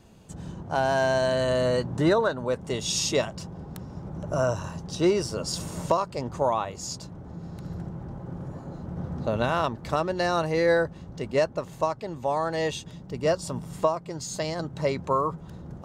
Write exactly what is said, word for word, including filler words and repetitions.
uh, dealing with this shit. Uh, Jesus fucking Christ. So now I'm coming down here to get the fucking varnish, to get some fucking sandpaper.